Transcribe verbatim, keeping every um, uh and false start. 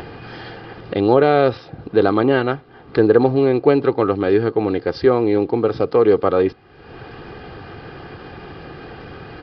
En horas de la mañana tendremos un encuentro con los medios de comunicación y un conversatorio para